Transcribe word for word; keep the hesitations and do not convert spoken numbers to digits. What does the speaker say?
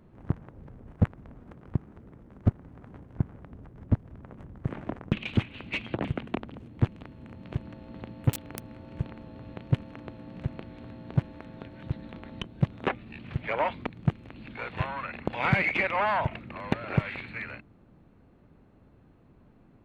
Hello? Good morning. Well, how you getting along?